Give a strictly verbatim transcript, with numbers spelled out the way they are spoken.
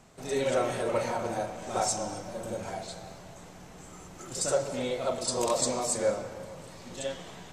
The image on my head, what happened that last moment of impact. It stuck with me up until about two months ago.